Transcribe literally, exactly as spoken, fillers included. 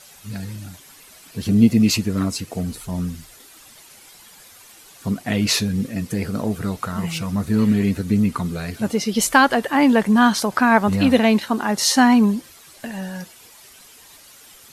Ja, ja. Dat je niet in die situatie komt van, van eisen en tegenover elkaar nee. of zo, maar veel meer in verbinding kan blijven. Dat is het. Je staat uiteindelijk naast elkaar, want ja. iedereen vanuit zijn uh,